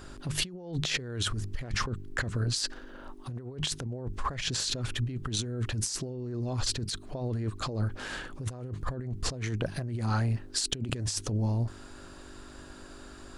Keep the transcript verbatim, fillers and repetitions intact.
A few old chairs with patchwork covers, under which the more precious stuff to be preserved had slowly lost its quality of color without imparting pleasure to any eye, stood against the wall.